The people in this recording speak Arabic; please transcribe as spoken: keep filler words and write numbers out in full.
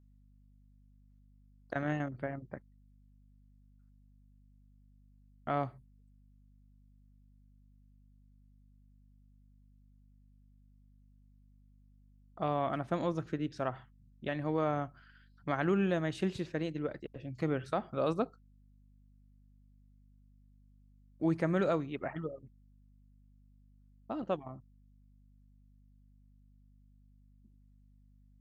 تمام فهمتك. اه. اه انا فاهم قصدك في دي بصراحة. يعني هو معلول ما يشيلش الفريق دلوقتي عشان كبر، صح ده قصدك؟ ويكملوا قوي يبقى حلو قوي. اه طبعا.